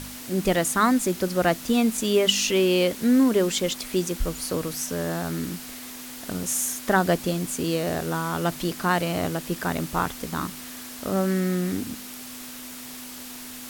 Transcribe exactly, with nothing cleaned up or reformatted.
interesant, să-i tot vor atenție și nu reușește fizic profesorul să, să tragă atenție la, la, fiecare, la fiecare în parte, da. Um,